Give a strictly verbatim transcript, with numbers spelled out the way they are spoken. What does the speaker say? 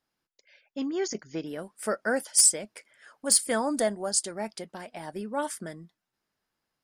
A music video for "Earthsick" was filmed and was directed by Avi Roffman.